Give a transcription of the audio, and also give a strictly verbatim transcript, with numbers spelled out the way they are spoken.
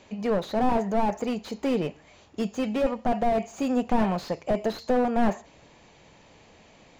Идешь, раз, два, три, четыре, и тебе выпадает синий камушек. Это что у нас?